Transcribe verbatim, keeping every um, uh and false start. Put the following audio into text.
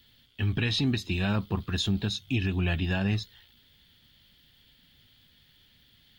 Empresa investigada por presuntas irregularidades